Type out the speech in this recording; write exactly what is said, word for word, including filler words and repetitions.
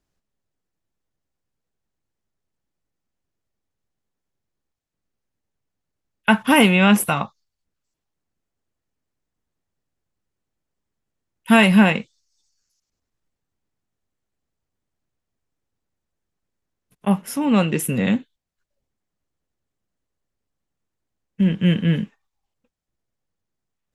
あ、はい、見ました。はい、はい。あ、そうなんですね。うんうんうん。